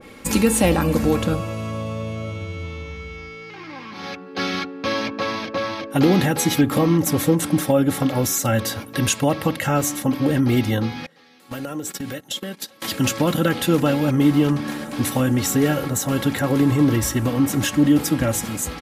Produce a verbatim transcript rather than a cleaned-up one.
Sale-Angebote. Hallo und herzlich willkommen zur fünften Folge von Auszeit, dem Sportpodcast von O M Medien. Mein Name ist Till Bettenschmidt, ich bin Sportredakteur bei O M Medien und freue mich sehr, dass heute Caroline Hinrichs hier bei uns im Studio zu Gast ist.